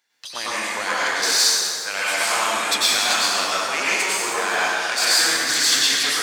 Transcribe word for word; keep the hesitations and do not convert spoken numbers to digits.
planning practice that I found in two thousand eleven. Way before that, I started researching for